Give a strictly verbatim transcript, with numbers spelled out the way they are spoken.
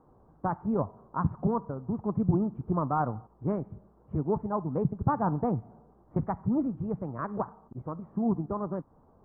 Tá aqui, ó, as contas dos contribuintes que mandaram. Gente, chegou o final do mês, tem que pagar, não tem? Você ficar quinze dias sem água, isso é um absurdo. Então nós vamos